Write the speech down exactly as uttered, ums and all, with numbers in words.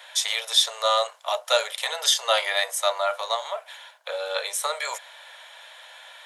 şehir dışından, hatta ülkenin dışından gelen insanlar falan var. Ee, insanın bir